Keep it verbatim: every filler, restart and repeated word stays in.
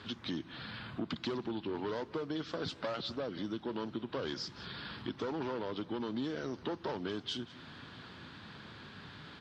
de que o pequeno produtor rural também faz parte da vida econômica do país. Então, no Jornal de Economia é totalmente